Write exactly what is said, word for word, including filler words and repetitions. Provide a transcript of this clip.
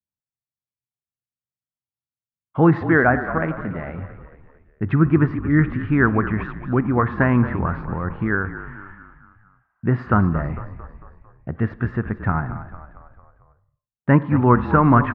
Holy Spirit, I pray today that you would give us ears to hear what you're, what you are saying to us, Lord, here this Sunday at this specific time. Thank you, Lord, so much